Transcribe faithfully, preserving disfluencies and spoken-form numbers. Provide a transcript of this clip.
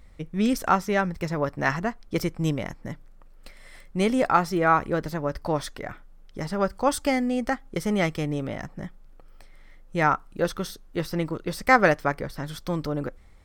Viisi asiaa, mitkä sä voit nähdä, ja sitten nimeät ne. Neljä asiaa, joita sä voit koskea. Ja sä voit koskea niitä, ja sen jälkeen nimeät ne. Ja joskus, jos sä, niin kun, jos sä kävelet vaikka jossain, susta tuntuu, niin kun,